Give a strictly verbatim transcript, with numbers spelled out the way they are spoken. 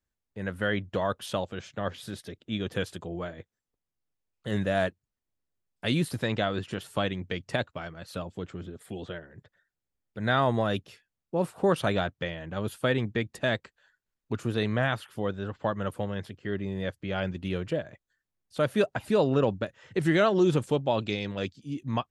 in a very dark, selfish, narcissistic, egotistical way. And that I used to think I was just fighting big tech by myself, which was a fool's errand. But now I'm like, well, of course I got banned. I was fighting big tech, which was a mask for the Department of Homeland Security and the F B I and the D O J. So I feel I feel a little bit. If you're gonna lose a football game, like my,